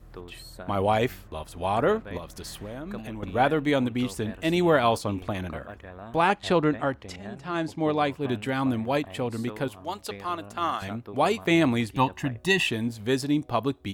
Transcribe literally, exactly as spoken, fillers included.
My wife loves water, loves to swim, and would rather be on the beach than anywhere else on planet Earth. Black children are ten times more likely to drown than white children because once upon a time, white families built traditions visiting public beaches